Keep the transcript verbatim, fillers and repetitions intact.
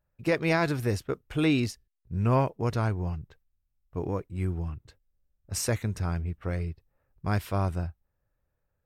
Get me out of this, but please, not what I want, but what you want." A second time he prayed, "My Father,